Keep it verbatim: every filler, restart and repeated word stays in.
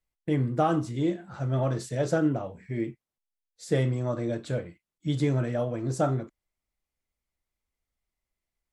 並唔單止係咪我哋捨身流血赦免我哋嘅罪，以致我哋有永生嘅。